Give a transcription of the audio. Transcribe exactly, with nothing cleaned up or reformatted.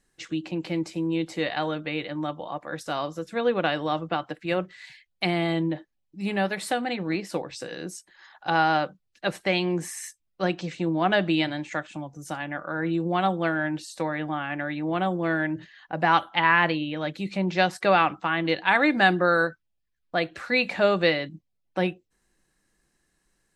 we can continue to elevate and level up ourselves. That's really what I love about the field. And, you know, there's so many resources uh, of things. Like if you want to be an instructional designer, or you want to learn storyline, or you want to learn about Addie, like you can just go out and find it. I remember like pre-COVID, like